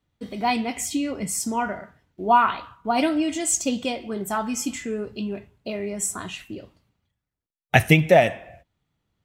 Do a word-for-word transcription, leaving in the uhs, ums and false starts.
The guy next to you is smarter. Why? Why don't you just take it when it's obviously true in your area slash field? I think that